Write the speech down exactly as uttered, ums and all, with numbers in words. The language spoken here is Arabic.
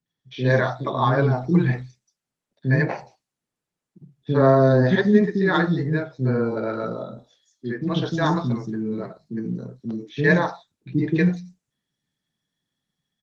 شارع طلع عليها كلها فاهم. فحته ان انت تيجي عليك اهداف في اتناشر ساعه مثلا في في الشارع كتير كده.